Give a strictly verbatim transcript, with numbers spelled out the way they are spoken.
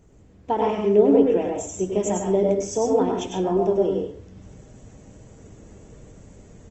But I have no regrets because I've learned so much along the way.